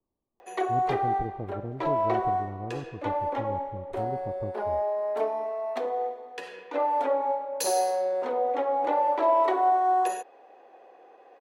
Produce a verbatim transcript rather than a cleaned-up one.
Muchas empresas grandes ya han trasladado sus oficinas centrales a Tokio.